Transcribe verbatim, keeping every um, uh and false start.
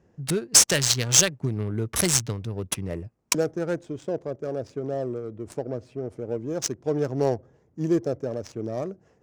de stagiaires. Jacques Gounon, le président d'Eurotunnel. L'intérêt de ce centre international de formation ferroviaire, c'est que premièrement, il est international